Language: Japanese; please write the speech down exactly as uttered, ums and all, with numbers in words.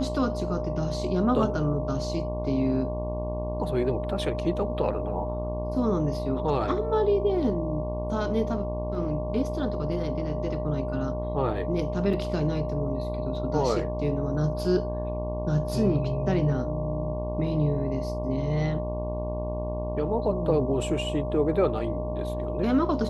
私とは違ってだし、山形のだしっていう。それでも確かに聞いたことあるな。そうなんですよ。はい、あんまりね、たね多分レストランとか出ない出ない出てこないから、はいね、食べる機会ないと思うんですけど、そうだしっていうのは夏、はい、夏にぴったりなメニューですね。山形ご出身ってわけではないんですよね。山形